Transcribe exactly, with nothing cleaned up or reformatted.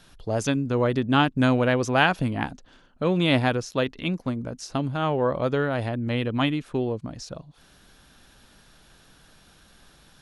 Pleasant, though I did not know what I was laughing at. Only I had a slight inkling that somehow or other I had made a mighty fool of myself.